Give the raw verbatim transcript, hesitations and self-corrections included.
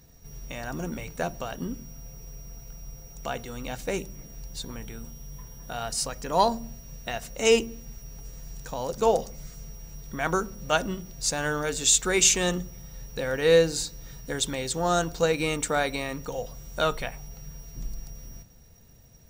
And I'm going to make that button by doing F eight. So I'm going to do uh, select it all, F eight, call it goal. Remember, button, center and registration, there it is. There's maze one, play again, try again, goal. Okay.